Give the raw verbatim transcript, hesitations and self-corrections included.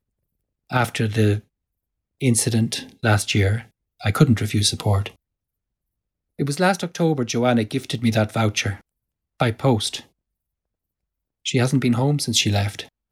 after the incident last year, I couldn't refuse support. It was last October Joanna gifted me that voucher, by post. She hasn't been home since she left.